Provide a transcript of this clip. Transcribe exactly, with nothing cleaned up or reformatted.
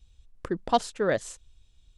Preposterous.